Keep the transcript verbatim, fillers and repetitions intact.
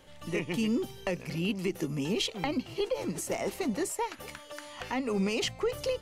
The king agreed with Umesh and hid himself in the sack. And Umesh quickly